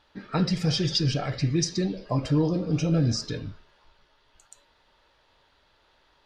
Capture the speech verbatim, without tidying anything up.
Antifaschistische Aktivistin, Autorin und Journalistin.